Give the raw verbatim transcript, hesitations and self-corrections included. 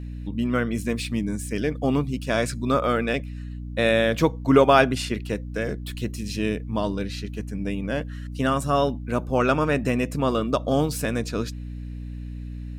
Bilmiyorum izlemiş miydin Selin? Onun hikayesi buna örnek. Ee, çok global bir şirkette, tüketici malları şirketinde yine finansal raporlama ve denetim alanında on sene çalıştı.